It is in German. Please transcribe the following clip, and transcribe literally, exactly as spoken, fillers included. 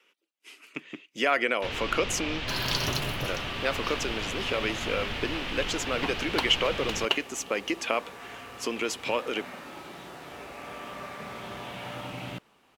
Ja, genau. Vor kurzem, oder, ja, vor kurzem ist es nicht, aber ich äh, bin letztes Mal wieder drüber gestolpert, und zwar gibt es bei GitHub so ein Respo- Re-